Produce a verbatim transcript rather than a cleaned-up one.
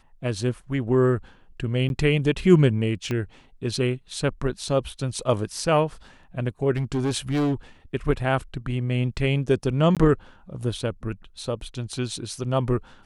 as if we were to maintain that human nature is a separate substance of itself, and according to this view, it would have to be maintained that the number of the separate substances is the number